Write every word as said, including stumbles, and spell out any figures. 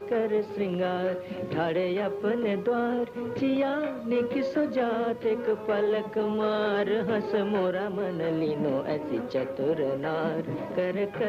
कर श्रृंगार ठाड़े अपने द्वार चिया ने किसो जात एक पलक मार हंस मोरा मन लीनो ऐसी चतुर नार कर कर